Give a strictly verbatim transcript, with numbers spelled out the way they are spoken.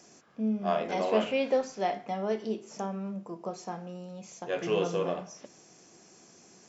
mm especially those like never eat some glucosamine supplements